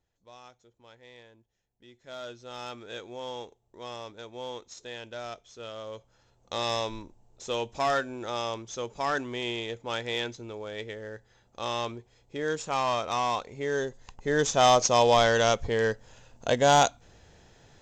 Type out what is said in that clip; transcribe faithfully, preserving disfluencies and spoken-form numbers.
box with my hand because um it won't um it won't stand up. So um so pardon um so pardon me if my hand's in the way here. Um here's how it all here here's how it's all wired up here. I got